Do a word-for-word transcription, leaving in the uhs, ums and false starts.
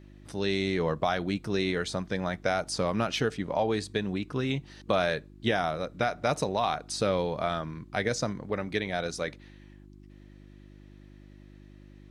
monthly or bi-weekly or something like that. So I'm not sure if you've always been weekly, but yeah, that that's a lot. So um, I guess I'm what I'm getting at is like